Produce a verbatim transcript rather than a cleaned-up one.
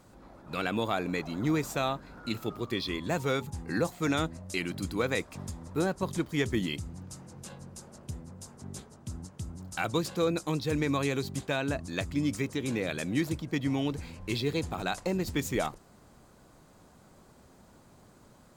Dans la morale Made in U S A, il faut protéger la veuve, l'orphelin et le toutou avec, peu importe le prix à payer. À Boston, Angel Memorial Hospital, la clinique vétérinaire la mieux équipée du monde est gérée par la M S P C A.